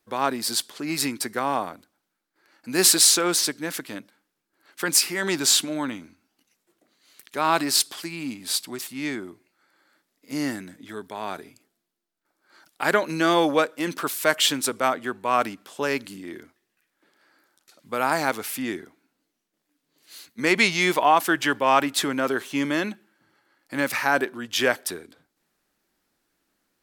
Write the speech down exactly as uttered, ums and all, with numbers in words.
bodies is pleasing to God. And this is so significant. Friends, hear me this morning. God is pleased with you in your body. I don't know what imperfections about your body plague you, but I have a few. Maybe you've offered your body to another human and have had it rejected.